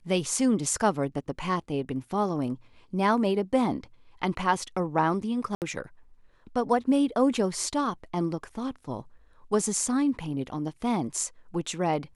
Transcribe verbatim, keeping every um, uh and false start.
They soon discovered that the path they had been following now made a bend and passed around the enclosure. But what made Ojo stop and look thoughtful was a sign painted on the fence, which read,